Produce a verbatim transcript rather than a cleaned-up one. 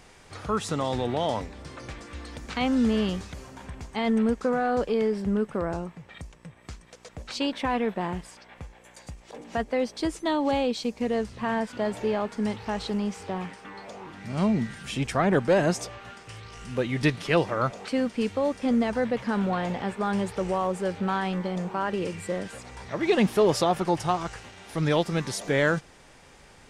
person all along. I'm me, and Mukuro is Mukuro. She tried her best, but there's just no way she could have passed as the ultimate fashionista. Well, she tried her best, but you did kill her. Two people can never become one as long as the walls of mind and body exist. Are we getting philosophical talk from the ultimate despair?